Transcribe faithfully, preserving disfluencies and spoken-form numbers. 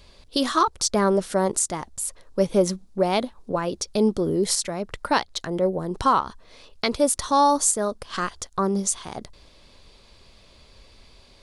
He hopped down the front steps with his red, white, and blue striped crutch under one paw and his tall silk hat on his head.